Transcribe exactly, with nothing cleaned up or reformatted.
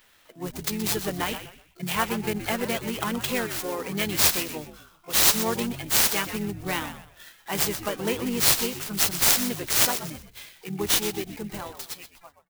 with the dews of the night, and having been evidently uncared for in any stable, was snorting and stamping the ground, as if but lately escaped from some scene of excitement in which he had been compelled to take part.